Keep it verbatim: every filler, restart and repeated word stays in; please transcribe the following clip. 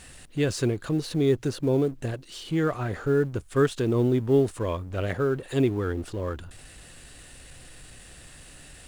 Yes, and it comes to me at this moment that here I heard the first and only bullfrog that I heard anywhere in Florida.